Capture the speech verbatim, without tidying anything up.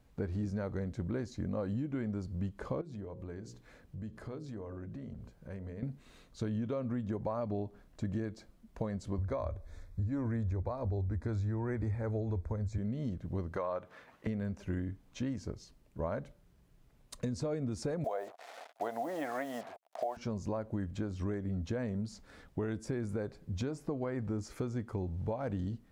that he's now going to bless you. No, you're doing this because you are blessed, because you are redeemed. Amen. So you don't read your Bible to get points with God. You read your Bible because you already have all the points you need with God in and through Jesus, right? And so in the same way, when we read portions like we've just read in James, where it says that just the way this physical body